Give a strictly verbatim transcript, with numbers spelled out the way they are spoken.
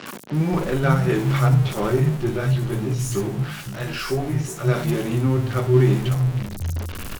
Unu el la helpantoj de la juvelisto alŝovis al la virino tabureton.